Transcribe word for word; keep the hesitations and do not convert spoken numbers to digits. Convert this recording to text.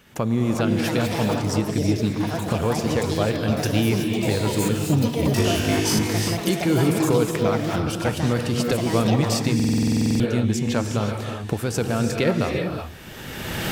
Familie seien schwer traumatisiert gewesen. Von häuslicher Gewalt ein Dreh wäre somit unethisch gewesen. Ike Hüftgold klagt an. Sprechen möchte ich darüber mit dem Medienwissenschaftler Professor Bernd Gäbler.